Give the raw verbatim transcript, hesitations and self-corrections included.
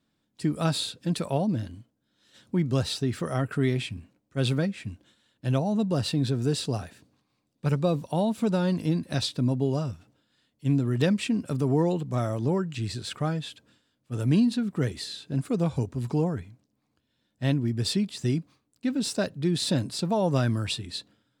to us and to all men. We bless thee for our creation, preservation, and all the blessings of this life, but above all for thine inestimable love, in the redemption of the world by our Lord Jesus Christ, for the means of grace and for the hope of glory. And we beseech thee, give us that due sense of all thy mercies,